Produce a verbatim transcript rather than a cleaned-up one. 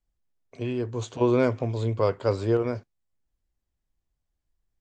E é gostoso, né? Pãozinho pra- caseiro, né?